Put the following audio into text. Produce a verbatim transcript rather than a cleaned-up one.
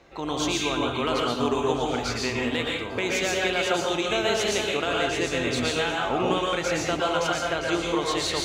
conocido a Nicolás Maduro como presidente electo, pese a que las autoridades electorales de Venezuela aún no han presentado las actas de un proceso